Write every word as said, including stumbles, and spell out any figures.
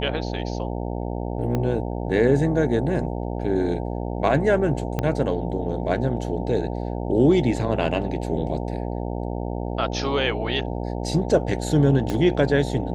어떻게 할 수 있어? 그러면은 내 생각에는 그 많이 하면 좋긴 하잖아. 운동은 많이 하면 좋은데 오 일 이상은 안 하는 게 좋은 것 같아. 아, 주에 오 일? 진짜 백수면은 육 일까지 할 수 있는